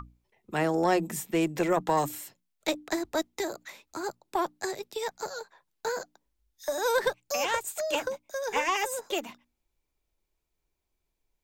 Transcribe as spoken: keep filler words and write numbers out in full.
My legs, they drop off. But, but, uh, but, uh, uh, uh, uh, ask it, ask it.